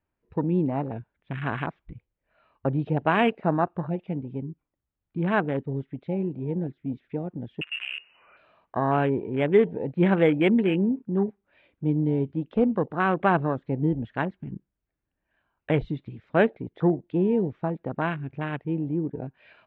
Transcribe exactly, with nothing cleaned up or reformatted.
på min alder, der har haft det. Og de kan bare ikke komme op på højkant igen. De har været på hospitalet i henholdsvis fjorten og sytten. Og jeg ved, at de har været hjemme længe nu, men øh, de kæmper brav bare for at skal ned med skraldespanden. Og jeg synes, det er frygteligt. To gave folk, der bare har klaret hele livet.